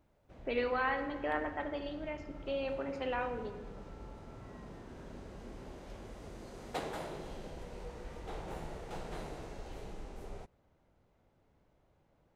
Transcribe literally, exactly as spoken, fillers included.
Pero igual me queda la tarde libre, así que por ese lado bien.